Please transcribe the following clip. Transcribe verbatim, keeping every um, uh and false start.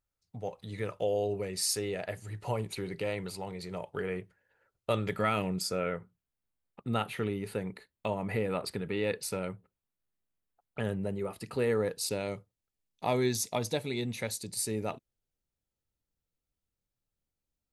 what you can always see at every point through the game as long as you're not really underground. So naturally you think, oh, I'm here, that's going to be it. So, and then you have to clear it. So I was I was definitely interested to see that